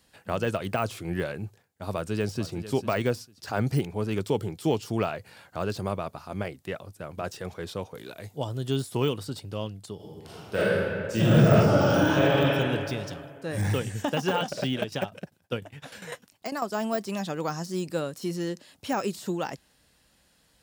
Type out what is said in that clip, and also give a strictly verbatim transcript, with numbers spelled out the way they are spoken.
然后再找一大群人，然后把这件事情做，把一个产品或者一个作品做出来，然后再想办法把它卖掉，这样把钱回收回来。哇，那就是所有的事情都要你做。对，基本上很冷静的讲，对对，但是他迟疑了一下，对。哎，那我知道，因为精酿小酒馆它是一个其实票一出来，